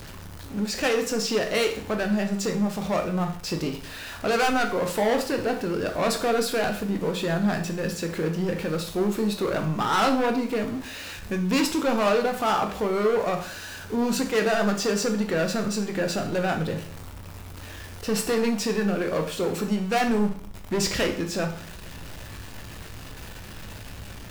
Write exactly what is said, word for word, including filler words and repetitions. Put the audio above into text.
Hvis kreditor siger A, hvordan har jeg så tænkt mig at forholde mig til det? Og lad være med at gå og forestille dig, det ved jeg også godt er svært, fordi vores hjerne har en tendens til at køre de her katastrofehistorier meget hurtigt igennem. Men hvis du kan holde dig fra at prøve, og uh, så gætter jeg mig til, så vil de gøre sådan, så vil de gøre sådan, lad være med det. Tag stilling til det, når det opstår, fordi hvad nu, hvis kreditor